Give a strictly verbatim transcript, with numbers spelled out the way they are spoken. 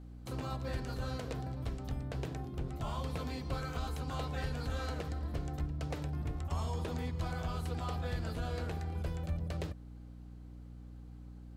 आसमां पे नजर, आओ ज़मीं पर आसमां पे नजर, आओ ज़मीं पर आसमां पे नजर।